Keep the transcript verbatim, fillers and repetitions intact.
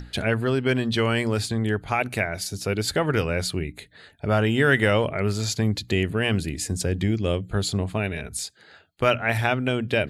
I've really been enjoying listening to your podcast since I discovered it last week. About a year ago, I was listening to Dave Ramsey since I do love personal finance. But I have no debt